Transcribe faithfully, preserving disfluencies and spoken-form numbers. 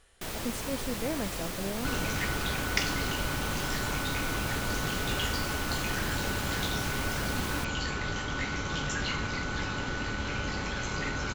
I can scarcely bear myself any longer.